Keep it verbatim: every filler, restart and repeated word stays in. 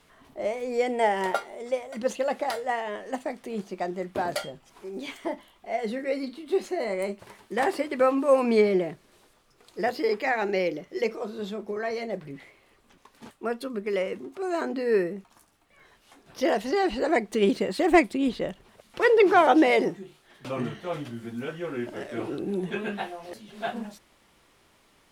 Yann, parce que la, la, la factrice, quand elle passe, je lui ai dit, tu te sais, là c'est des bonbons au miel, là c'est des caramels, les crosses de chocolat, il n'y en a plus. Moi je trouve qu'elle est un peu en deux. C'est la, la factrice, c'est la factrice. Prenez un caramel. Dans le temps, ils buvaient de la viole, les facteurs.